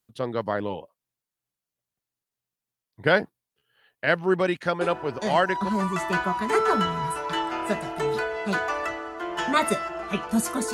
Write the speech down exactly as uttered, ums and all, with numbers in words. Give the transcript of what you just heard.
Tagovailoa. Okay? Everybody coming up with articles.